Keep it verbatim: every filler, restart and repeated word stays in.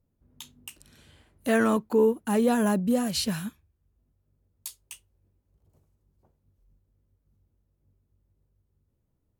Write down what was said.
Ẹranko ayárabíàṣá.